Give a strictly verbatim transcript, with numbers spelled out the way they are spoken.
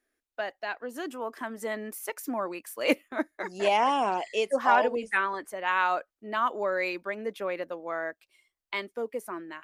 but that residual comes in six more weeks later. Yeah, it's so how always... do we balance it out? Not worry, bring the joy to the work, and focus on that.